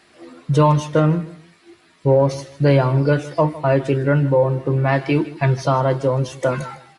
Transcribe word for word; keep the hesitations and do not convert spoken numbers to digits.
Johnston was the youngest of five children born to Matthew and Sarah Johnston.